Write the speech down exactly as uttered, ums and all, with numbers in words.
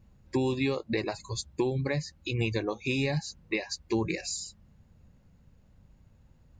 Estudio de las costumbres y mitologías de Asturias.